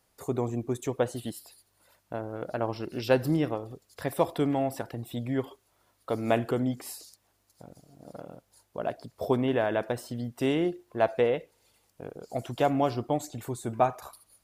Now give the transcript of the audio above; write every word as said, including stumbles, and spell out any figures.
dans une posture pacifiste. Euh, alors je, j'admire très fortement certaines figures comme Malcolm X, euh, voilà, qui prônaient la, la passivité, la paix. Euh, en tout cas, moi je pense qu'il faut se battre